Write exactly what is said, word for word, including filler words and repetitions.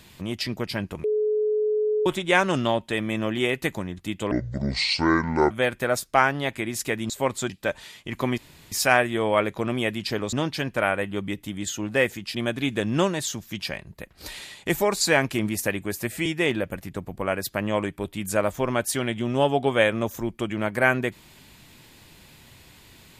e cinquecentomila. Quotidiano note meno liete con il titolo Bruxelles avverte la Spagna che rischia di sforzo. Il commissario all'economia dice lo non centrare gli obiettivi sul deficit di Madrid non è sufficiente. E forse anche in vista di queste sfide il Partito Popolare Spagnolo ipotizza la formazione di un nuovo governo frutto di una grande